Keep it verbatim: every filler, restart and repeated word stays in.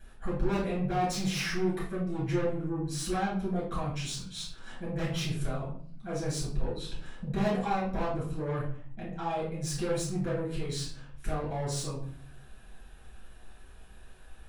Her blood and Batsy's shriek from the adjoining room swam through my consciousness, and then she fell, as I supposed, dead up on the floor, and I, in scarcely better case, fell also.